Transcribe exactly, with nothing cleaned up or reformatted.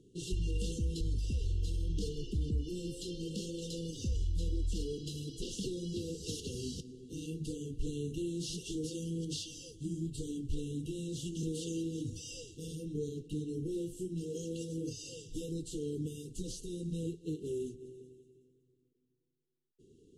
Gotta turn my destiny.